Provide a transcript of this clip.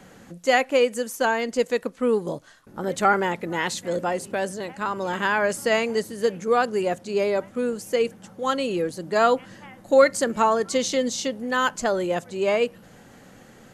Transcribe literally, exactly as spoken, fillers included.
Decades of scientific approval. On the tarmac in Nashville, Vice President Kamala Harris saying this is a drug the F D A approved safe twenty years ago. Courts and politicians should not tell the F D A